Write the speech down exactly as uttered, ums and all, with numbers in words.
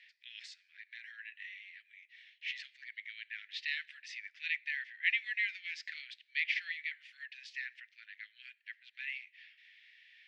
Awesome. I met her today, and we she's hopefully going to be going down to Stanford to see the clinic there. If you're anywhere near the West Coast, make sure you get referred to the Stanford Clinic. I want as many